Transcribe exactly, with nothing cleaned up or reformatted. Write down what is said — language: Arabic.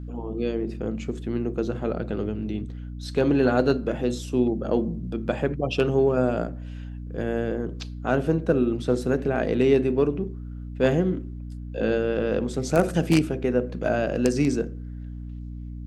هو جامد فعلا، شفت منه كذا حلقة كانوا جامدين. بس كامل العدد بحسه او ب- بحبه عشان هو آه عارف انت المسلسلات العائلية دي برضو، فاهم؟ آه مسلسلات خفيفة كده بتبقى لذيذة.